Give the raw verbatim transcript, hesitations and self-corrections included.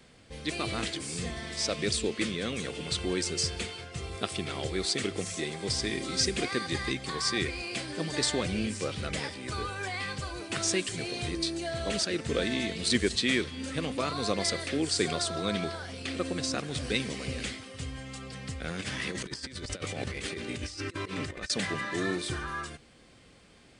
de falar de mim, saber sua opinião em algumas coisas. Afinal, eu sempre confiei em você e sempre acreditei que você é uma pessoa ímpar na minha vida. Aceite o meu convite. Vamos sair por aí, nos divertir, renovarmos a nossa força e nosso ânimo para começarmos bem o amanhã. Ah, eu preciso estar com alguém feliz, que tenha um coração bondoso,